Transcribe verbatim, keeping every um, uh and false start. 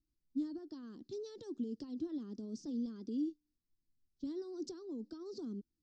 ညာဘက်ကထင်းညားတုတ်ကလေးကင်ထွက်လာတော့စိန်လာသည်ရန်လုံးအကြောင်းကိုကောင်းစွာ